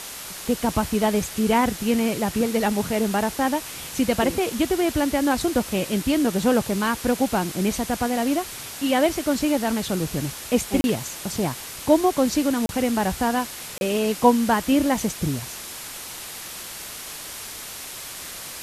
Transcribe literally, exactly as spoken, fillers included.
qué capacidad de estirar tiene la piel de la mujer embarazada. Si te parece, sí. yo te voy planteando asuntos que entiendo que son los que más preocupan en esa etapa de la vida y a ver si consigues darme soluciones. Estrías, o sea, ¿cómo consigue una mujer embarazada eh, combatir las estrías?